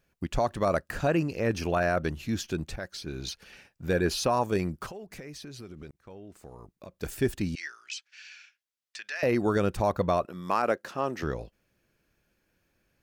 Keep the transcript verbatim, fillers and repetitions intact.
We talked about a cutting-edge lab in Houston, Texas, that is solving cold cases that have been cold for up to fifty years. Today, we're going to talk about mitochondrial